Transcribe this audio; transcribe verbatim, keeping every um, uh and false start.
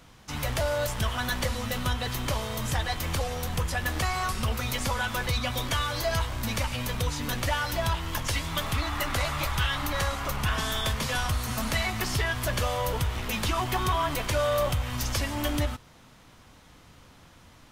너 하나 때문에 망가진 놈 사라질 꿈 못하는 매일 너 위해 소란머리야 못 날려 네가 있는 곳이면 달려 하지만 그때 내게 안녕 또 안녕 넌 내가 싫다고 이유가 뭐냐고 지치는 내